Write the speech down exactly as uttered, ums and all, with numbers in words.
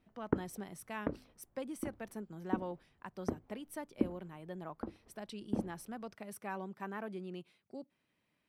Platné es em es ká s päťdesiat percent zľavou a to za tridsať eur na jeden rok. Stačí ísť na sme bodka es ká lomka narodeniny, kúp